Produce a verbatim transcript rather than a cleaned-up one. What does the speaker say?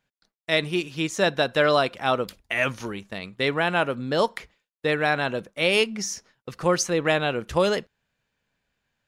And he, he said that they're like out of everything. They ran out of milk. They ran out of eggs. Of course, they ran out of toilet.